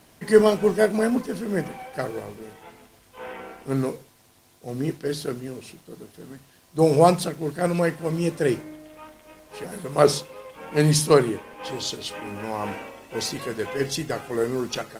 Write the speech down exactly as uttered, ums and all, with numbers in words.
Porque porque como é muito fermento, Carvalho. No, o mie pesa mie o sută de femei. Don Juan s-a culcat numai cu o mie trei. Și a rămas în istorie. Ce să spun, nu am o sticlă de Pepsi, dar colonelul Ceaca.